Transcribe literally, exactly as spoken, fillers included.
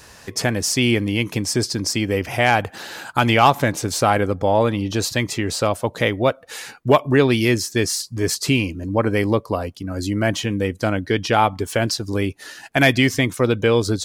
Tennessee and the inconsistency they've had on the offensive side of the ball. And you just think to yourself, okay, what what really is this this team and what do they look like? You know, as you mentioned, they've done a good job defensively. And I do think for the Bills, it's